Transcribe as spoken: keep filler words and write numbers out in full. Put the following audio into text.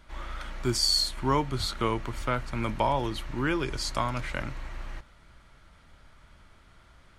The stroboscope effect on the ball is really astonishing.